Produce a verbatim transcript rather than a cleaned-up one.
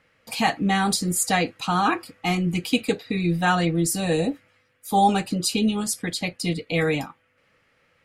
Cat Mountain State Park and the Kickapoo Valley Reserve form a continuous protected area.